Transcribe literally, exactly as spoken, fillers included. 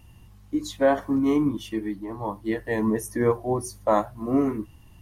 هیچ وقت نمیشه به یه ماهی قرمز توی حوض فهموند